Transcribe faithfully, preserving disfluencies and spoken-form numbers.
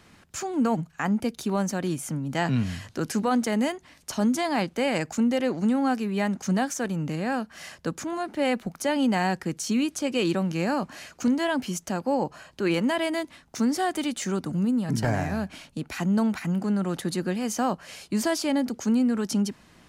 풍농, 안택 기원설이 있습니다. 음. 또 두 번째는 전쟁할 때 군대를 운용하기 위한 군악설인데요. 또 풍물패의 복장이나 그 지휘체계 이런 게요. 군대랑 비슷하고 또 옛날에는 군사들이 주로 농민이었잖아요. 네. 이 반농 반군으로 조직을 해서 유사시에는 또 군인으로 징집